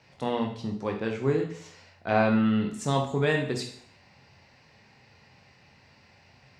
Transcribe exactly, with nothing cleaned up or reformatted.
tant qu'il ne pourrait pas jouer. Euh, c'est un problème parce que